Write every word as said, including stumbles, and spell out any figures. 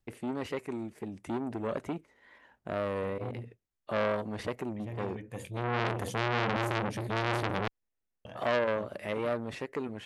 في مشاكل في التيم دلوقتي. اه. اه. آه، مشاكل. مشاكل بالتسليم، التسليم مثلا، مشاكل نفس الهواء. اه، هي المشاكل مش